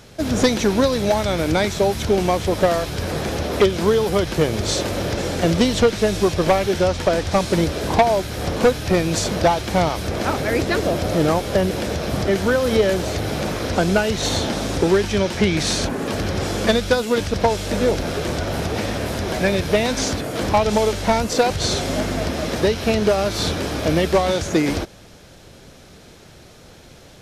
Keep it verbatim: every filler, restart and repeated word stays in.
One of the things you really want on a nice old school muscle car is real hood pins. And these hood pins were provided to us by a company called hood pins dot com. Oh, very simple. You know, and it really is a nice original piece, and it does what it's supposed to do. And then Advanced Automotive Concepts, they came to us and they brought us the